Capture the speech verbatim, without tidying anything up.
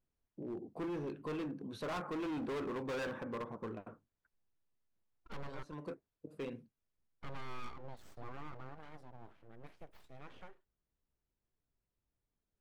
وكل كل بصراحة كل الدول أوروبا دي أنا أحب أروحها كلها. أنت انا مثلا ممكن تروح فين؟ انا مش لو انا لو انا عايز اروح من ناحية السياحة،